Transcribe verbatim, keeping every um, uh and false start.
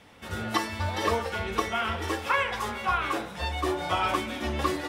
Oh, she's a fine, handsome, fine body.